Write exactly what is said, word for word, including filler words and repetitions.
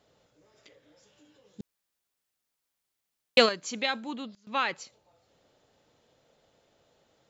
делать, тебя будут звать.